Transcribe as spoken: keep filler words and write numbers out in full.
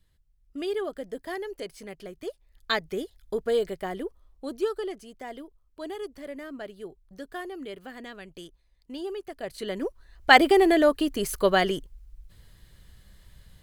మీరు ఒక దుకాణం తెరిచినట్లయితే, అద్దె, ఉపయోగకాలు, ఉద్యోగుల జీతాలు, పునరుద్ధరణ మరియు దుకాణం నిర్వహణ వంటి నియమిత ఖర్చులను పరిగణనలోకి తీసుకోవాలి.